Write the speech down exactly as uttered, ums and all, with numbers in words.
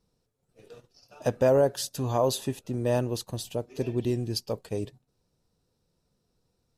A barracks to house fifty men was constructed within the stockade.